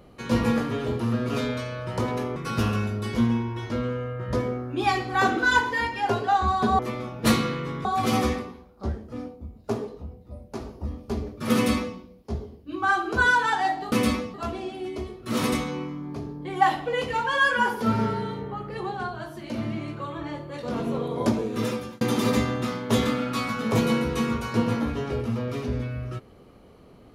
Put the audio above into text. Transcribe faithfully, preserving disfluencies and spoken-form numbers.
Mientras más te quiero yo. Más mala de tú a mí. Y explícame la razón por qué juegas así con este corazón.